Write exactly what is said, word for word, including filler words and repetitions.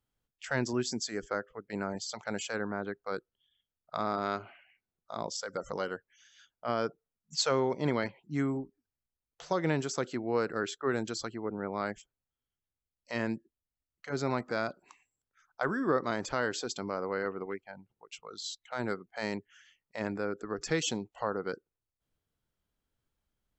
translucency effect would be nice, some kind of shader magic, but uh, I'll save that for later. Uh, so anyway, you plug it in just like you would, or screw it in just like you would in real life, and it goes in like that. I rewrote my entire system, by the way, over the weekend, which was kind of a pain, and the, the rotation part of it